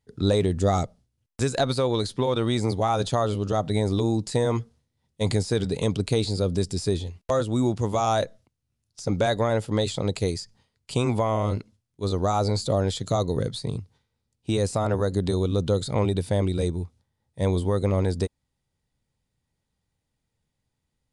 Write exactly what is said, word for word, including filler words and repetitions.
later dropped. This episode will explore the reasons why the charges were dropped against Lou, Tim, and consider the implications of this decision. First, we will provide some background information on the case. King Von was a rising star in the Chicago rap scene. He had signed a record deal with Lil Durk's Only the Family label and was working on his day.